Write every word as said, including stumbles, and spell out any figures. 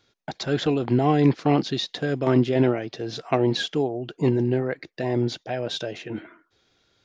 A total of nine Francis turbine generators are installed in the Nurek Dams power station.